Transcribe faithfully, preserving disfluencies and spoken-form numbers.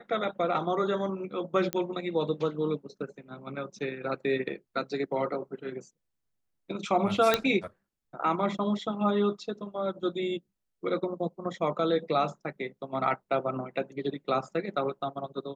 একটা ব্যাপার আমারও যেমন অভ্যাস বলবো নাকি বদ অভ্যাস বলবো বুঝতেছি না, মানে হচ্ছে রাতে রাত জেগে পড়াটা অভ্যাস হয়ে গেছে। কিন্তু সমস্যা হয় কি, আচ্ছা। আমার সমস্যা হয় হচ্ছে তোমার যদি ওইরকম কখনো সকালে ক্লাস থাকে, তোমার আটটা বা নয়টার দিকে যদি ক্লাস থাকে, তাহলে তো আমার অন্তত